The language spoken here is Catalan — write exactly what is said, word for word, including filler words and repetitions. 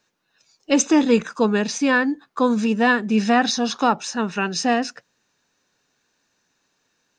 Este ric comerciant convidà diversos cops sant Francesc